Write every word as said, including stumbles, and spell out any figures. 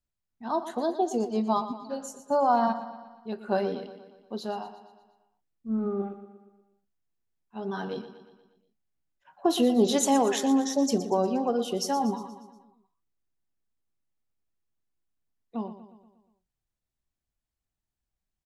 然后除了这几个地方，布列斯特啊也可以，或者嗯，还有哪里？或许你之前有申申请过英国的学校吗？哦，